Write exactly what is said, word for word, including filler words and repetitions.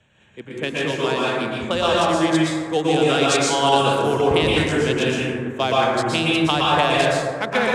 A potential Miami playoff series. Goldie on Ice on the Florida Panthers division. Five Canes podcast.